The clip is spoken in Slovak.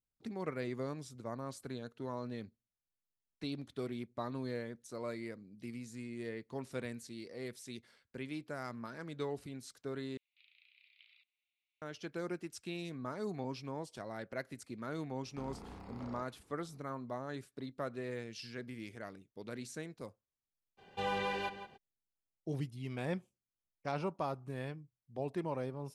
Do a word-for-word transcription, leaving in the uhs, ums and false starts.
Baltimore Ravens dvanásť tri aktuálne tým, ktorý panuje celej divízii konferencii á ef cé, privíta Miami Dolphins, ktorí ešte teoreticky majú možnosť, ale aj prakticky majú možnosť mať first round bye v prípade, že by vyhrali. Podarí sa im to? Uvidíme. Každopádne Baltimore Ravens